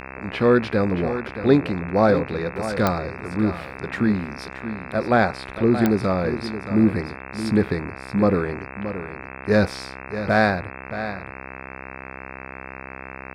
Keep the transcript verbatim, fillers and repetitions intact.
and charged down the walk, blinking wildly at the sky, the roof, the trees, at last closing his eyes, moving, sniffing, muttering, yes, bad, bad.